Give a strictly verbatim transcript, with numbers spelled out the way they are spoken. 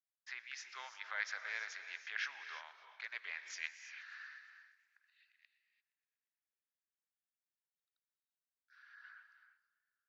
Se visto mi fai sapere se ti è piaciuto, che ne pensi?